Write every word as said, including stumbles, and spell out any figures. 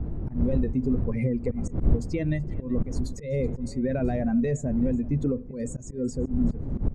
a nivel de títulos, pues es el que más títulos tiene. Por lo que si usted considera la grandeza a nivel de títulos, pues ha sido el segundo